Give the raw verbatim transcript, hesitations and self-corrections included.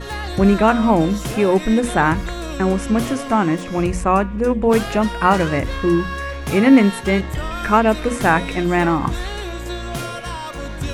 When he got home, he opened the sack and was much astonished when he saw a little boy jump out of it, who, in an instant, caught up the sack and ran off.